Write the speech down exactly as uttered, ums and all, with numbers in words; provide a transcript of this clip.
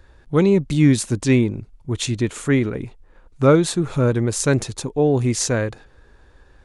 When he abused the dean, which he did freely, those who heard him assented to all he said.